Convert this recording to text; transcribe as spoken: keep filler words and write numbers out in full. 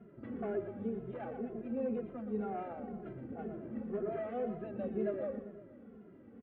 Uh, you, yeah, we, we need to get some, you know, uh, uh, drugs and, uh, you know,